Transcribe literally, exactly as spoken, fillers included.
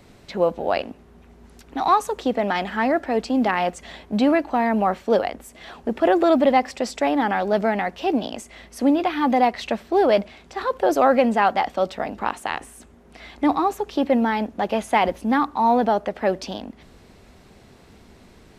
to avoid. Now also keep in mind, higher protein diets do require more fluids. We put a little bit of extra strain on our liver and our kidneys, so we need to have that extra fluid to help those organs out that filtering process. Now also keep in mind, like I said, it's not all about the protein.